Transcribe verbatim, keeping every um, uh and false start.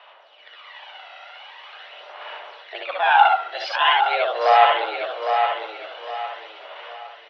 Think about this idea of lobby, of lobby, of lobby.